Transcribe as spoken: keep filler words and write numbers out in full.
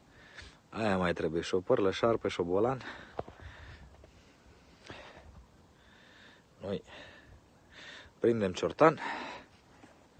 Aia mai trebuie, șopărlă, șarpe, șobolan. Noi prindem ciortan